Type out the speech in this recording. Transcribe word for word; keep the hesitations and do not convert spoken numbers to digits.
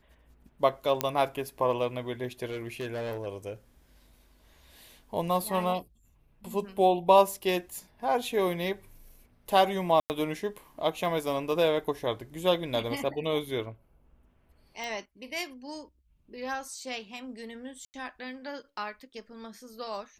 Bakkaldan herkes paralarını birleştirir bir şeyler alırdı. Ondan sonra Yani hı hı. futbol, basket her şey oynayıp ter yumağına dönüşüp akşam ezanında da eve koşardık. Güzel günlerdi mesela bunu özlüyorum. Evet, bir de bu biraz şey hem günümüz şartlarında artık yapılması zor.